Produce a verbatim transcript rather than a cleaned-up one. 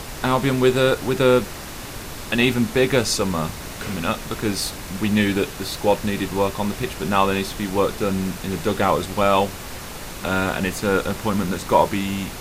Albion with a with a an even bigger summer coming up, because we knew that the squad needed work on the pitch, but now there needs to be work done in the dugout as well, uh, and it's an appointment that's got to be